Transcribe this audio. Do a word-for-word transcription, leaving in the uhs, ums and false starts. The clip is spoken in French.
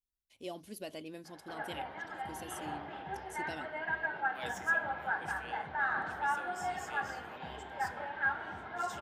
Et en plus, bah, tu as les mêmes centres d'intérêt. Je trouve que ça, c'est c'est pas mal. Ouais, c'est ça. Moi, je fais, je fais ça aussi. C'est c'est vraiment, je pense, euh, si